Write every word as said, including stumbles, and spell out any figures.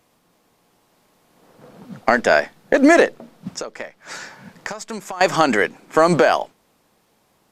Aren't I? Admit it. It's okay. Custom five hundred from Bell.